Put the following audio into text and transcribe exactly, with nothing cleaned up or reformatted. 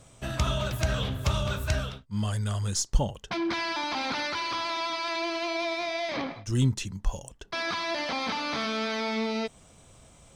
Mein Name ist Pod. Dream Team Pod.